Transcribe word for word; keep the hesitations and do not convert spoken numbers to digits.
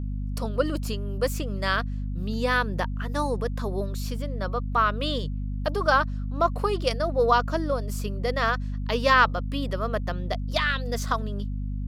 ꯊꯣꯡꯕ ꯂꯨꯆꯤꯡꯕꯁꯤꯡꯅ ꯃꯤꯌꯥꯝꯗ ꯑꯅꯧꯕ ꯊꯧꯑꯣꯡ ꯁꯤꯖꯤꯟꯅꯕ ꯄꯥꯝꯃꯤ ꯑꯗꯨꯒ ꯃꯈꯣꯏꯒꯤ ꯑꯅꯧꯕ ꯋꯥꯈꯜꯂꯣꯟꯁꯤꯡꯗꯅ ꯑꯌꯥꯕ ꯄꯤꯗꯕ ꯃꯇꯝꯗ ꯌꯥꯝꯅ ꯁꯥꯎꯅꯤꯡꯢ꯫